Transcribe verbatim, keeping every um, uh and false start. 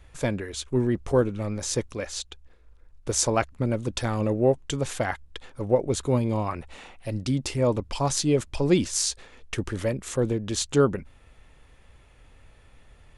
offenders were reported on the sick list. The selectmen of the town awoke to the fact of what was going on and detailed a posse of police to prevent further disturbance.